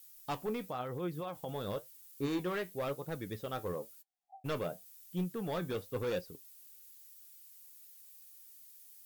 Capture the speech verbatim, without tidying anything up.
আপুনি পাৰ হৈ যোৱাৰ সময়ত এইদৰে কোৱাৰ কথা বিবেচনা কৰক, ধন্যবাদ, কিন্তু মই ব্যস্ত হৈ আছো।